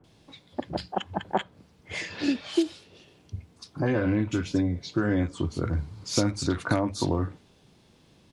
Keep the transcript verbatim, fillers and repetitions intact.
I had an interesting experience with a sensitive counselor.